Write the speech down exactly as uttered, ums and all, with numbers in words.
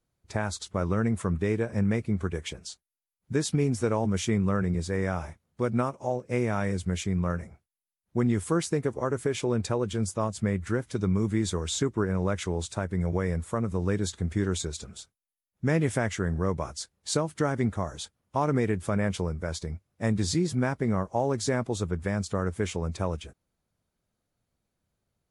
tasks by learning from data and making predictions. This means that all machine learning is A I, but not all A I is machine learning. When you first think of artificial intelligence, thoughts may drift to the movies or super intellectuals typing away in front of the latest computer systems. Manufacturing robots, self-driving cars, automated financial investing, and disease mapping are all examples of advanced artificial intelligence.